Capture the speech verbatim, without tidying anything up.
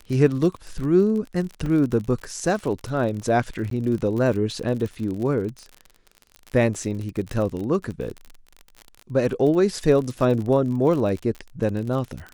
He had looked through and through the book several times after he knew the letters and a few words, fancying he could tell the look of it, but had always failed to find one more like it than another.